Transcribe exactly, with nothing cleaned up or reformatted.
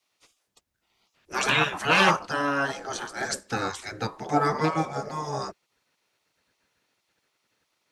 No sé, flauta y cosas de estas, que tampoco era malo, pero no,